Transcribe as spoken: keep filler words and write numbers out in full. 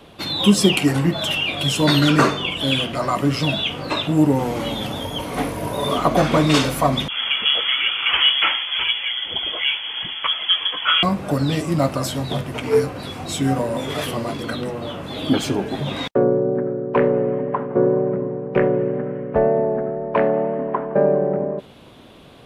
Tout ce qui est lutte qui sont menées euh, dans la région pour euh, accompagner les femmes. On connaît une attention particulière sur euh, les femmes handicapées. Merci beaucoup.